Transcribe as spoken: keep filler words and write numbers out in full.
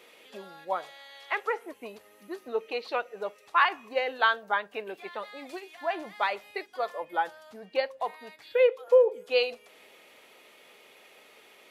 in one. Empress City, this location is a five-year land banking location in which when you buy six plots of land, you get up to triple gain